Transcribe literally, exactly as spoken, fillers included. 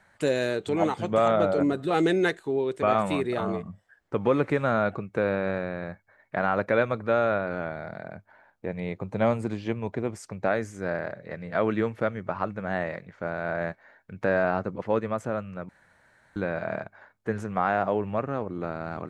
تقول له انا هحط حبه تقوم بقى مدلوقه منك وتبقى كتير فاهمك يعني. اه. طب بقول لك إيه، انا كنت آه، يعني على كلامك ده آه، يعني كنت ناوي انزل الجيم وكده، بس كنت عايز آه، يعني اول يوم فاهم يبقى حد معايا يعني، فانت هتبقى فاضي مثلا آه، تنزل معايا اول مرة ولا ولا